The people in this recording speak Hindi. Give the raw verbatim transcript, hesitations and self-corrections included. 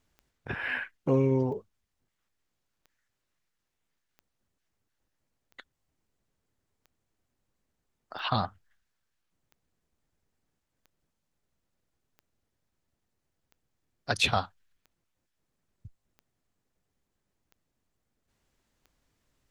तो हाँ। अच्छा।